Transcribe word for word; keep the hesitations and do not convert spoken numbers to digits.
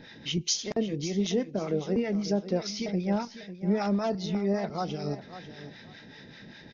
égyptienne dirigée par le réalisateur syrien Muhammad Zuhair Rajab.